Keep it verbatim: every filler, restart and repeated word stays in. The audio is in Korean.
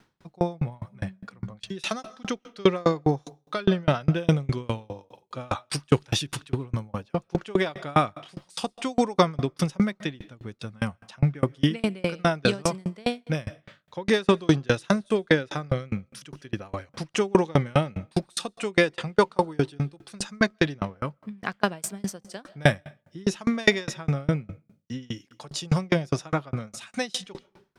하고 뭐 네 그런 방식. 이 산악 부족들하고 헷갈리면 안 되는 거가 북쪽, 다시 북쪽으로 넘어가죠. 북쪽에 아까 서쪽으로 가면 높은 산맥들이 있다고 했잖아요. 장벽이 네네. 끝나는 데서 이어지는데 네 거기에서도 이제 산속에 사는 부족들이 나와요. 북쪽으로 가면 북서쪽에 장벽하고 이어지는 높은 산맥들이 나와요. 음, 아까 말씀하셨었죠? 네, 이 산맥에 사는 이 거친 환경에서 살아가는 산의 시족